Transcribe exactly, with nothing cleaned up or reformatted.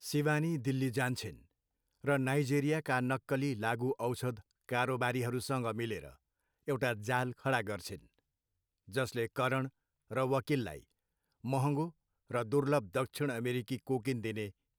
सिवानी दिल्ली जान्छिन् र नाइजेरियाका नक्कली लागुऔषध कारोबारीहरूसँग मिलेर एउटा जाल खडा गर्छिन्, जसले करण र वकिललाई महँगो र दुर्लभ दक्षिण अमेरिकी कोकिन दिने